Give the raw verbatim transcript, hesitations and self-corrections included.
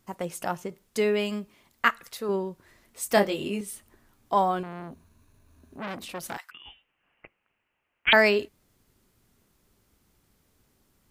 have they started doing actual studies on menstrual cycle? Very